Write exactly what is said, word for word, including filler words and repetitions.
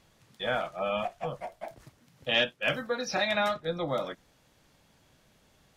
Yeah, uh, oh. And everybody's hanging out in the well.